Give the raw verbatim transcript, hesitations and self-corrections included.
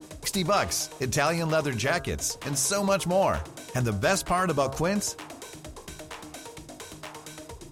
sixty bucks, Italian leather jackets, and so much more. And the best part about Quince?